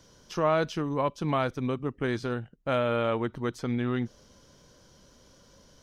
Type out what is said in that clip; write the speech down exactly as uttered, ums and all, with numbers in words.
try to optimize the node replacer uh, with with some new